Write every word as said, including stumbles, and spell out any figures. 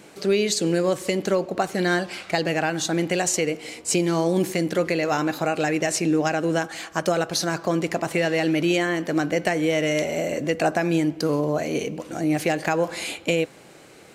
Construir un nuevo centro ocupacional que albergará no solamente la sede, sino un centro que le va a mejorar la vida, sin lugar a duda, a todas las personas con discapacidad de Almería, en temas de talleres, de tratamiento, eh, bueno, y al fin y al cabo. Eh,